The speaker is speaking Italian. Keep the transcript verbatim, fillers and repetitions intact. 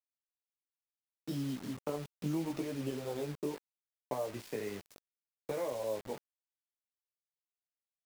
il, il, il lungo periodo di allenamento fa la differenza. Però boh,